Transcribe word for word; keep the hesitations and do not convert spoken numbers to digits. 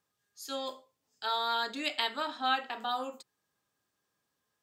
So, uh, do you ever heard about